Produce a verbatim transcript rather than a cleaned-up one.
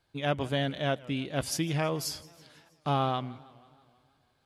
Abilvan at the F C House. Um,